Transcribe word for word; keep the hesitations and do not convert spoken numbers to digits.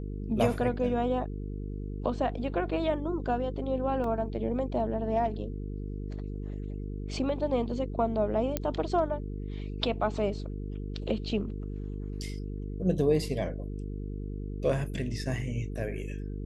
la Yo creo que yo afectan. haya, o sea, yo creo que ella nunca había tenido el valor anteriormente de hablar de alguien. ¿Sí me entendés? Entonces, cuando habláis de esta persona, ¿qué pasa eso? Es chimbo. Bueno, te voy a decir algo. Todo es aprendizaje en esta vida.